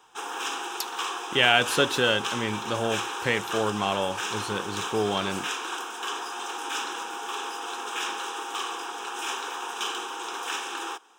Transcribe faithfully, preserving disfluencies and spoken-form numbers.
Yeah, it's such a, I mean, the whole pay it forward model is a, is a cool one. And